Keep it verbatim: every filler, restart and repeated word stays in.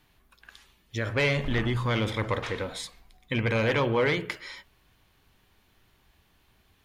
Gervais le dijo a los reporteros: "El verdadero Warwick